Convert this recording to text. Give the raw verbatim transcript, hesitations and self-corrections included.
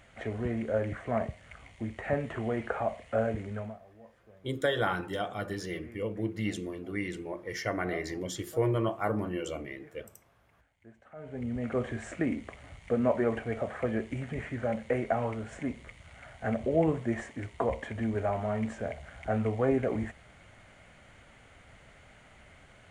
It's a really early flight. We tend to wake up early no matter what's going on. In Thailandia, ad esempio, buddismo, induismo e sciamanesimo si fondono armoniosamente. There's times when you may go to sleep but not be able to wake up for Fajr even if you've had eight hours of sleep. And all of this is got to do with our mindset and the way that we